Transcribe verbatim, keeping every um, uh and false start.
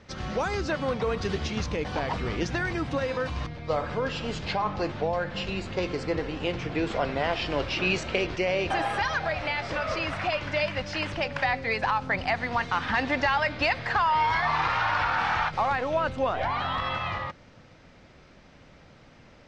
Why is everyone going to the Cheesecake Factory? Is there a new flavor? The Hershey's Chocolate Bar Cheesecake is going to be introduced on National Cheesecake Day. To celebrate National Cheesecake Day, the Cheesecake Factory is offering everyone a one hundred dollar gift card. All right, who wants one?